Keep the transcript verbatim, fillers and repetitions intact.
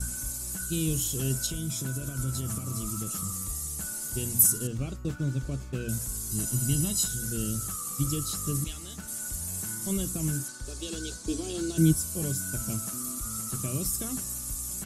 i już cieńsze zera będzie bardziej widoczne. Więc warto tę zakładkę odwiedzać, żeby widzieć te zmiany. One tam za wiele nie wpływają na nic, po prostu taka ciekawostka.